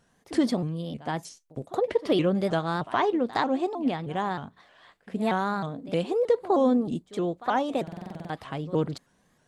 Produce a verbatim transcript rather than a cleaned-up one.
노트 정리, 나 뭐 컴퓨터 이런 데다가 파일로 따로 해놓은 게 아니라 그냥 내 핸드폰 이쪽 파일에다가 다 이거를